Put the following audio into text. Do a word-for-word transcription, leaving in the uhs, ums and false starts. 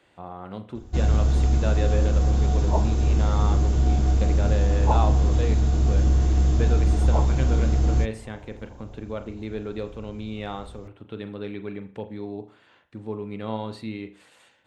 Uh, non tutti hanno la possibilità di avere la propria colettina con cui caricare l'auto, che comunque vedo che si stanno facendo grandi progressi anche per quanto riguarda il livello di autonomia, soprattutto dei modelli quelli un po' più, più voluminosi.